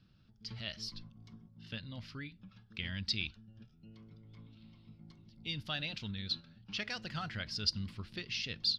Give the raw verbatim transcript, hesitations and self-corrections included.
Test. Fentanyl-free guarantee. In financial news, check out the contract system for Fit Ships.